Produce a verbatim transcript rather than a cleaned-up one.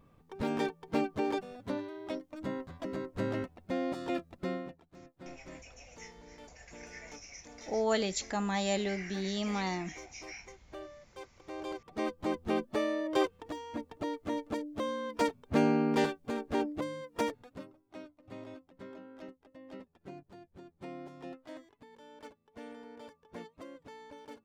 Олечка моя любимая.